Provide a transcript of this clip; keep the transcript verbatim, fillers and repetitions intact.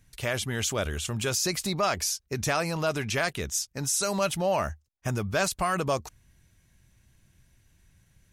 Cashmere sweaters from just sixty bucks, Italian leather jackets, and so much more. And the best part about